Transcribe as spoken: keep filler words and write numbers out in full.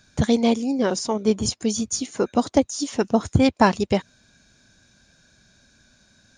Adrénaline sont des dispositifs portatifs portés par les personnes.